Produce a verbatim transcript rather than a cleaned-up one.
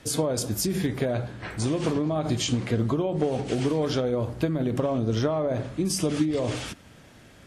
svoje specifike, zelo problematični, ker grobo ogrožajo temelje pravne države in slabijo